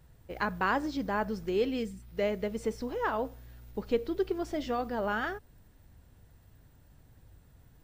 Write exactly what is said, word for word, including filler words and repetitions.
A base de dados deles deve ser surreal, porque tudo que você joga lá